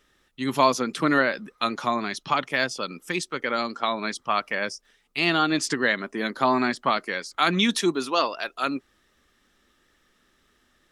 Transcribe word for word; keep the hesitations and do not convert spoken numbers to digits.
You can follow us on Twitter at Uncolonized Podcast, on Facebook at Uncolonized Podcast, and on Instagram at the Uncolonized Podcast. On YouTube as well at Un.